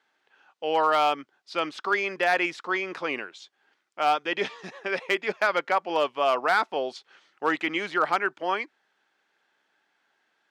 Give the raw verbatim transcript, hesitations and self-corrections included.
or um, some Screen Daddy screen cleaners. Uh, they do they do have a couple of uh, raffles where you can use your one hundred point